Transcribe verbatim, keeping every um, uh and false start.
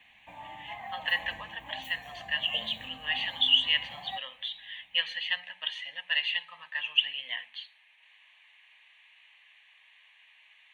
El trenta-quatre per cent dels casos es produeixen associats als brots i el seixanta per cent apareixen com a casos aïllats.